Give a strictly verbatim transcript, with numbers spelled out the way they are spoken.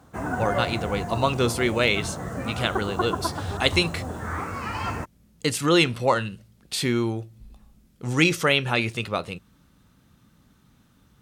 or not either way, among those three ways, you can't really lose. I think it's really important to reframe how you think about things.